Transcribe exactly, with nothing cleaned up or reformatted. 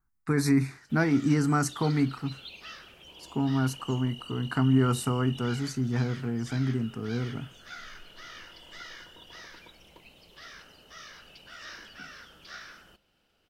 Pues sí, no, y, y es más cómico, es como más cómico. En cambio, Soy y todo eso sí ya es re sangriento, de verdad.